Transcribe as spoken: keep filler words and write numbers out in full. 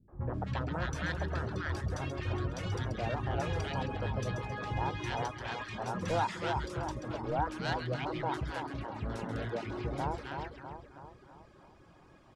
Pertama adalah orang yang paling berkepentingan adalah orang tua. Kedua, media massa. Media massa